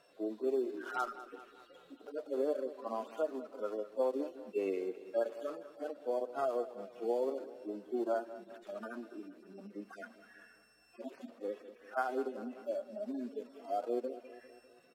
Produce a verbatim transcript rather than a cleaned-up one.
Google y Hamster. Usted puede reconocer la trayectoria de personas que han aportado con su obra cultura nacional y latinoamericana. Entonces, Jairo, en este momento de su carrera,